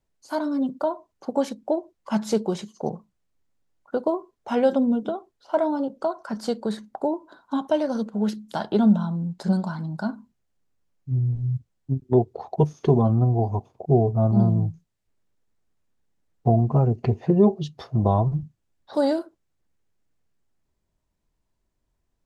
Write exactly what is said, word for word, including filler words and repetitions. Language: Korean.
사랑하니까 보고 싶고 같이 있고 싶고, 그리고 반려동물도 사랑하니까 같이 있고 싶고, 아, 빨리 가서 보고 싶다. 이런 마음 드는 거 아닌가? 음, 뭐, 그것도 맞는 것 같고, 나는 음, 뭔가 이렇게 해주고 싶은 마음? 소유?